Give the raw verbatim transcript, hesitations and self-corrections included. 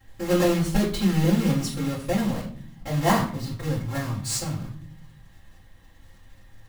There remains thirteen millions for your family, and that is a good round sum.